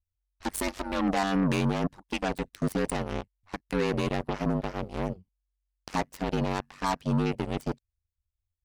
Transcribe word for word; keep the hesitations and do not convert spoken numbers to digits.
학생 한 명당 매년 토끼가죽 두세 장을 학교에 내라고 하는가 하면 밭철이나 파 비닐 등을 제